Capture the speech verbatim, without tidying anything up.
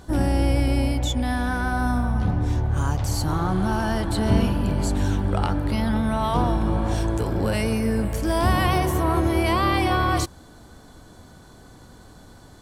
Wait now, hot summer days, rock and roll, the way you play.